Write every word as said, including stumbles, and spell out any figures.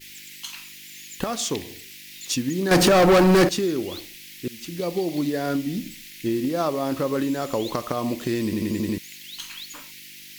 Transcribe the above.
TASO kibiina kya bwannakyewa ekigaba obuyambi eri abantu abalina akawuka ka mukenene.